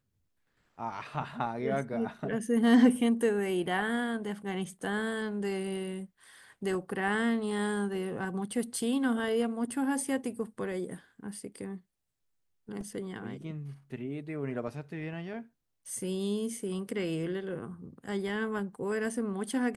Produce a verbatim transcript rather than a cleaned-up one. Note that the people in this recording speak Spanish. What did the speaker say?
Ajá, qué Sí, bacán. clase- gente de Irán, de Afganistán, de, de Ucrania, de a muchos chinos, había muchos asiáticos por allá, así que me enseñaba Oye, qué ella. entrete, bueno, ¿y la pasaste bien allá? Sí, sí, increíble. lo- Allá en Vancouver hacen muchas